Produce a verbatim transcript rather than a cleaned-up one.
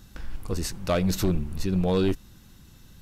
because it's dying soon. You see the monolith